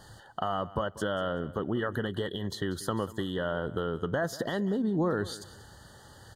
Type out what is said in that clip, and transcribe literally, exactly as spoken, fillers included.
Uh, but uh, but we are going to get into some of the, uh, the the best and maybe worst